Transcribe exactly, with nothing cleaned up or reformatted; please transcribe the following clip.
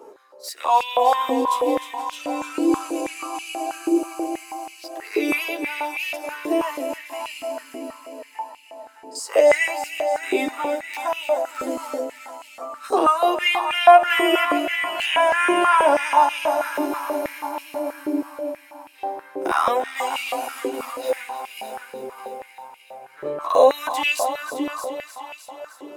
So won't you please be my baby? Say you want to oh, be my baby now. I'll make oh, just, just, just, just, just.